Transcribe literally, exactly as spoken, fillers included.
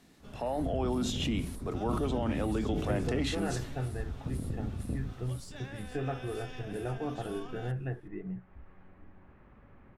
Palm oil is cheap, but workers on illegal plantations. Alexander Christian Houston utilizó la cloración del agua para detener la epidemia.